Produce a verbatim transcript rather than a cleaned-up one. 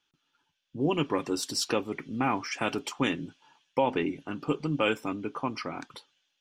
Warner Brothers discovered Mauch had a twin, Bobby, and put them both under contract.